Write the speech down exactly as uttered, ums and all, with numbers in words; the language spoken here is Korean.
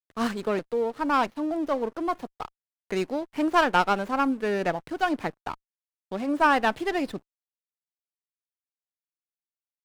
아, 이걸 또 하나 성공적으로 끝마쳤다. 그리고 행사를 나가는 사람들의 막 표정이 밝다. 뭐 행사에 대한 피드백이 좋다.